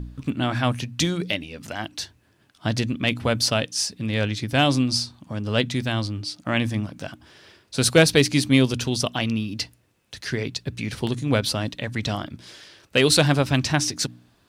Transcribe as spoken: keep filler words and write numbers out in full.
I didn't know how to do any of that. I didn't make websites in the early two thousands or in the late two thousands or anything like that. So Squarespace gives me all the tools that I need to create a beautiful looking website every time. They also have a fantastic